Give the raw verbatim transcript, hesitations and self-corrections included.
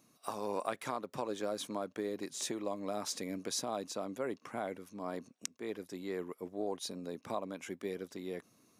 Oh, I can't apologise for my beard. It's too long-lasting, and besides, I'm very proud of my Beard of the Year awards in the Parliamentary Beard of the Year